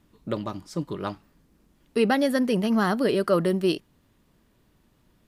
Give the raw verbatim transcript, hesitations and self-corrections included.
đồng bằng sông Cửu Long. Ủy ban Nhân dân tỉnh Thanh Hóa vừa yêu cầu đơn vị